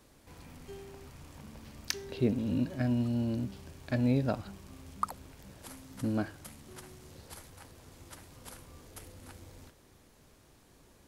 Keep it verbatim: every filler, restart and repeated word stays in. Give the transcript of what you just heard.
หินอันอันนี้เหรอมา